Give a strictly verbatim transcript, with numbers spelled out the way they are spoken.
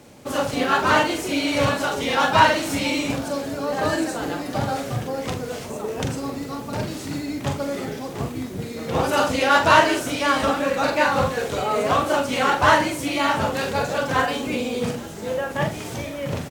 On sortira pas d'ici, on sortira pas d'ici. On sortira pas d'ici, on sortira pas d'ici, avant que le coq apporte le corps. On sortira pas d'ici, avant que le coq chante la minuit.